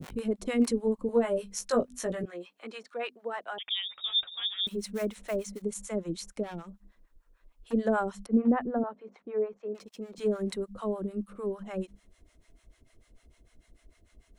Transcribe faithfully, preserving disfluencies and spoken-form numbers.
who had turned to walk away, stopped suddenly, and his great white eyes, his red face with a savage scowl. He laughed, and in that laugh his fury seemed to congeal into a cold and cruel hate.